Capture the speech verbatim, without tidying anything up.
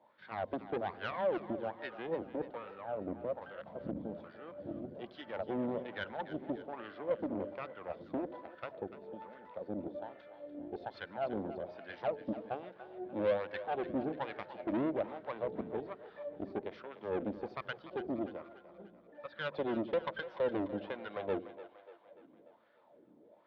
partenariat pouvant aider au déploiement de la conception de ce jeu et qui également, également diffuseront le jeu dans le cadre de leurs autres en fait, ils ont une quinzaine de centres, essentiellement c'est des gens qui font euh, des cours de cuisine pour les particuliers, également pour les entreprises, et c'est quelque chose d'assez sympathique et convivial. Parce que l'atelier du chef, en fait, c'est une chaîne de magasin.